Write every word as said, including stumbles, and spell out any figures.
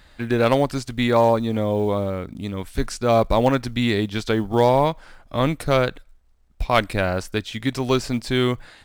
I don't want this to be all, you know, uh, you know, fixed up. I want it to be a just a raw, uncut podcast that you get to listen to.